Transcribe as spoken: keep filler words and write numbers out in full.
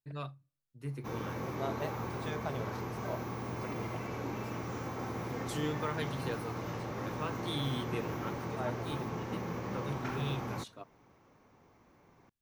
れが出てこない。な、え、途中加入の人ですか？その時に入ってるんですか？途中から入ってきたやつだと思うんですよ。でファティでもなくて、ファティで出てった時に、確か、